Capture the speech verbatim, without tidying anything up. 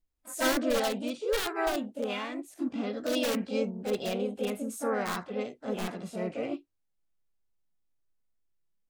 Sandra, like, did you ever, like, dance competitively, or did, like, Annie's dancing start after it, like, after the surgery?